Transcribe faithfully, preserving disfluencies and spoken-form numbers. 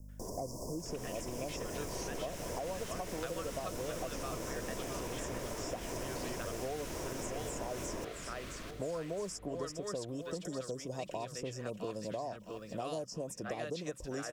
education, as we mentioned. But I want to talk a little bit about where education intersects the role of police inside schools. More and more school districts are rethinking if they should have officers in their building at all. And I got a chance to dive into the police